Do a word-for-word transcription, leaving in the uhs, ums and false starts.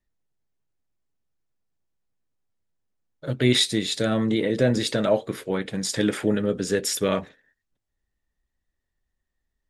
Richtig, da haben die Eltern sich dann auch gefreut, wenn das Telefon immer besetzt war.